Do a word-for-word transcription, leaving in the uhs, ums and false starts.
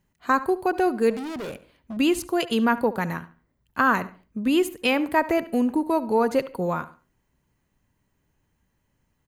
ᱦᱟᱹᱠᱩ ᱠᱚᱫᱚ ᱜᱟᱹᱰᱭᱟᱹ ᱨᱮ ᱵᱤᱥ ᱠᱚ ᱮᱢᱟ ᱠᱚ ᱠᱟᱱᱟ ᱟᱨ ᱵᱤᱥ ᱮᱢ ᱠᱟᱛᱮᱫ ᱩᱱᱠᱩ ᱠᱚ ᱜᱚᱡ ᱮᱫ ᱠᱚᱣᱟ ᱾